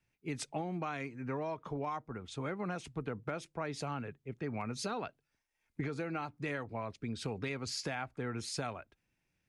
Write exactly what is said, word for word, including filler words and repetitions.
it's owned by, they're all cooperative. So everyone has to put their best price on it if they want to sell it, because they're not there while it's being sold. They have a staff there to sell it.